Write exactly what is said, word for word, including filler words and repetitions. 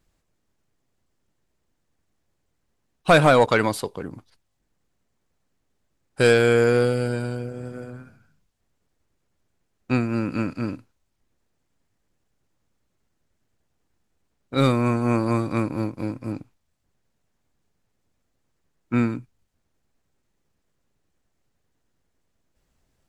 はいはい、わかります、わかります。へえ。うんうんうんうん。うんうんうんうんうんうんうん。うん。